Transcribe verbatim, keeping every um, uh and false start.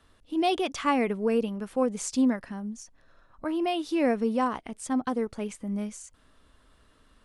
He may get tired of waiting before the steamer comes, or he may hear of a yacht at some other place than this.